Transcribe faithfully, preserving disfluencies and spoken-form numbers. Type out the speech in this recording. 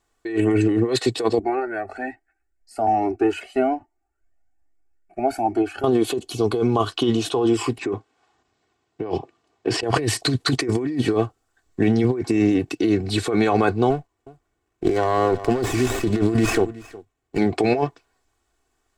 Et je, je- je vois ce que tu entends par là, mais après, ça empêche rien. Pour moi, ça empêche rien du fait qu'ils ont quand même marqué l'histoire du foot, tu vois. Genre, c'est après, c'est tout, tout évolue, tu vois. Le niveau était, est dix fois meilleur maintenant. Et euh, pour moi, c'est juste c'est de l'évolution. Donc, pour moi,